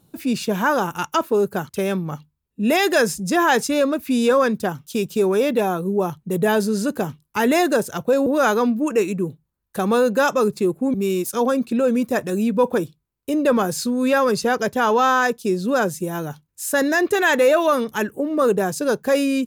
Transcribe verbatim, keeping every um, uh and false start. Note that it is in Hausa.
mafi shahara a Afirka ta Yamma. Legas jiha ce mafi yawanta ke kewaye da ruwa da dazuzzuka. A Legas akwai wuraren buɗe ido kamar gaɓar teku mai tsawon kilomita ɗari bakwai inda masu yawon shaƙatawa ke zuwa ziyara. Sannan tana da yawan al'ummar da suka kai